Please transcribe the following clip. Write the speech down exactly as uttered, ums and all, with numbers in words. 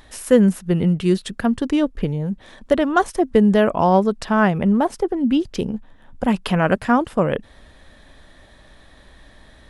since been induced to come to the opinion that it must have been there all the time and must have been beating, but I cannot account for it.